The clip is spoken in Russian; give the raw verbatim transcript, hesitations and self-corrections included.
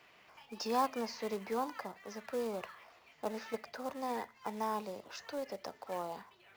Диагноз у ребенка зпр, рефлекторная аналии, что это такое?